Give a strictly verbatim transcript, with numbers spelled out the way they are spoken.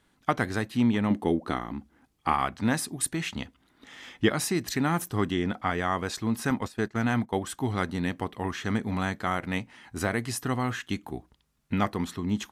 A tak zatím jenom koukám. A dnes úspěšně. Je asi třináct hodin a já ve sluncem osvětleném kousku hladiny pod olšemi u mlékárny zaregistroval štiku. Na tom sluníčku